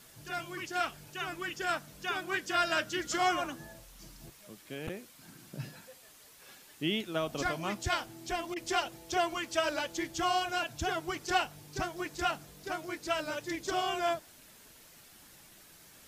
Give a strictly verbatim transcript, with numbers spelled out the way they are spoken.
Gianguiccia, Gianguiccia, Gianguiccia la chichona. Ok. Y la otra toma. Gianguiccia, Gianguiccia la chichona. Gianguiccia, Gianguiccia, Gianguiccia la chichona.